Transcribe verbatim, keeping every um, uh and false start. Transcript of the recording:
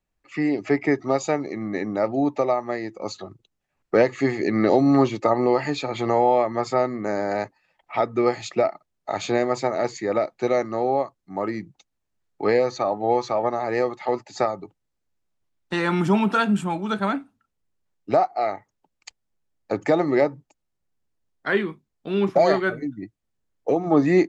في فكرة مثلا إن إن أبوه طلع ميت أصلا، ويكفي إن أمه مش بتعامله وحش عشان هو مثلا آه، حد وحش، لأ عشان هي مثلا قاسية، لأ طلع إن هو مريض، وهي صعب وهو صعبان عليها وبتحاول تساعده. هي مش امه طلعت مش موجوده كمان؟ لأ، أتكلم بجد. ايوه، امه مش لا موجوده يا بجد. حبيبي، أمه دي